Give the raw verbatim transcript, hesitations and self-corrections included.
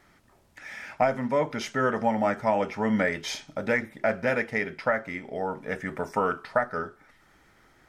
I've invoked the spirit of one of my college roommates, a, de- a dedicated Trekkie, or if you prefer, Trekker,